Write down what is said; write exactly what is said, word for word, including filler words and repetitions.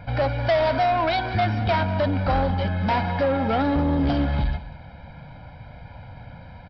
The feather in his cap and called it macaroni.